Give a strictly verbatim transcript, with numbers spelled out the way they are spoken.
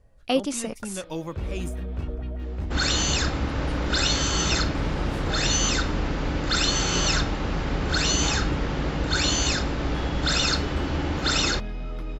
eighty-six. Team that overpays them.